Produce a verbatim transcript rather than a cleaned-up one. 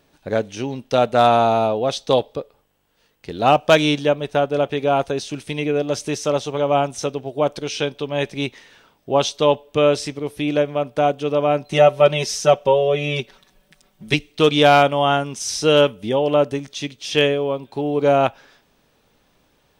raggiunta da Wastop, che la appariglia a metà della piegata, e sul finire della stessa la sopravanza. Dopo quattrocento metri Wastop si profila in vantaggio davanti a Vanessa, poi Vittoriano Hans, Viola del Circeo ancora